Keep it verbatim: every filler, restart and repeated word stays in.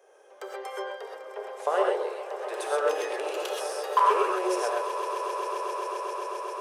Finally, determine your needs. Gateways have